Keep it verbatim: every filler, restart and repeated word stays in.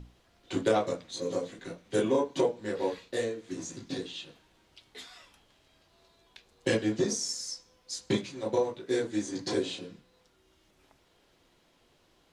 to Durban, South Africa, the Lord taught me about air visitation. And in this, speaking about air visitation,